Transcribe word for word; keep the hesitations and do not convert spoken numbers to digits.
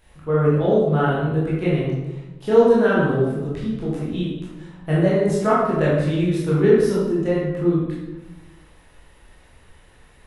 where an old man in the beginning killed an animal for the people to eat, and then instructed them to use the ribs of the dead brute